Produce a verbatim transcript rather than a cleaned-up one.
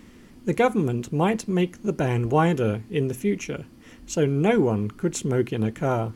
The government might make the ban wider in the future, so no one could smoke in a car.